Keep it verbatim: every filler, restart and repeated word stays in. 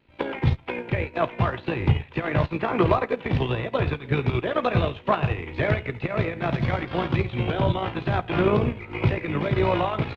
K F R C. Terry Nelson, talking to a lot of good people today. Everybody's in a good mood. Everybody loves Fridays. Eric and Terry heading out to Carty Point Beach in Belmont this afternoon, taking the radio along.